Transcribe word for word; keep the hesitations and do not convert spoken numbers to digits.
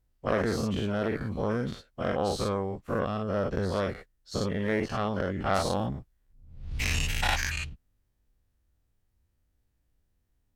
like some genetic components, but also for on that there's like some innate talent that you pass on.